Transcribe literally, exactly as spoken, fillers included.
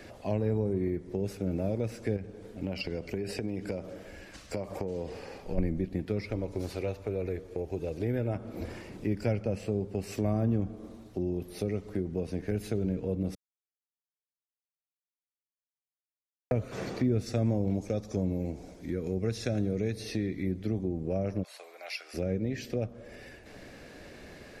ali evo i posebne naglaske našega predsjednika kako onim bitnim točkama kojima se raspravljali pohod ad limena i Caritasovu poslanju u crkvi u Bosni i Hercegovini, odnosno htio samo u ovom kratkom obraćanju reći i drugu važnost ovog našeg zajedništva.